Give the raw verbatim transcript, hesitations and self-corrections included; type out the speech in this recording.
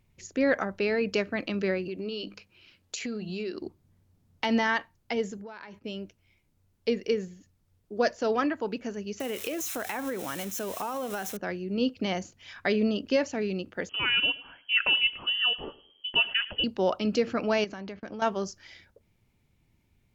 Spirit are very different and very unique to you. And that is what I think is, is what's so wonderful, because like you said, it is for everyone. And so all of us with our uniqueness, our unique gifts, our unique personality, people in different ways on different levels,